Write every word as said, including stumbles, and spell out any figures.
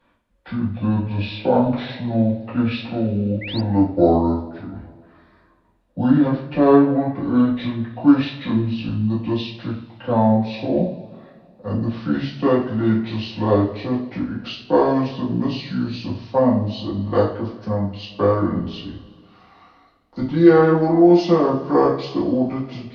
to the dysfunctional Kestrel Water Laboratory. We have tabled urgent questions in the District Council and the Free State Legislature to expose the misuse of funds and lack of transparency. The D A will also approach the Auditor